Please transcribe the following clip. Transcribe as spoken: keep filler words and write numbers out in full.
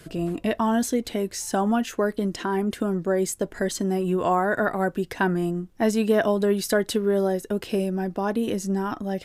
It honestly takes so much work and time to embrace the person that you are or are becoming. As you get older, you start to realize, okay, my body is not like